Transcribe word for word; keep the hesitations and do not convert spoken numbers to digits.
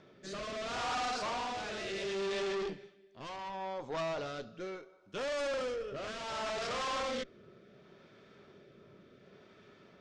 Sans l'assemblée. En voilà deux. Deux.